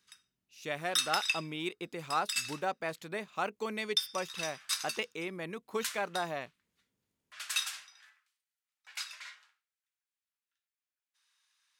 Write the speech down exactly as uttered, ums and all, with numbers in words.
ਸ਼ਹਿਰ ਦਾ ਅਮੀਰ ਇਤਿਹਾਸ ਬੁਡਾਪੇਸਟ ਦੇ ਹਰ ਕੋਨੇ ਵਿੱਚ ਸਪੱਸ਼ਟ ਹੈ, ਅਤੇ ਇਹ ਮੈਨੂੰ ਖੁਸ਼ ਕਰਦਾ ਹੈ।